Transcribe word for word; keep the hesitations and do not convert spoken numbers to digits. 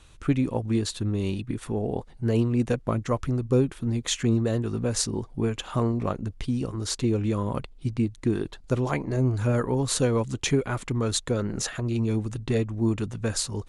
pretty obvious to me before, namely that by dropping the boat from the extreme end of the vessel, where it hung like the pea on the steel yard, he did good. The lightening her also of the two aftermost guns hanging over the dead wood of the vessel